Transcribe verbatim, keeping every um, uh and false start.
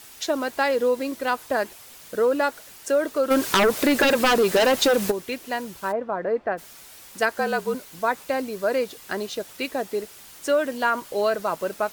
क्षमताय roving क्राफ्टात रोलाक चड करून outrigger वा रिगराचेर बोटींतल्यान भायर वाडयतात, जाका लागून वाडट्या लिव्हरेज आनी शक्ती खातीर चड लांब ओअर वापरपाक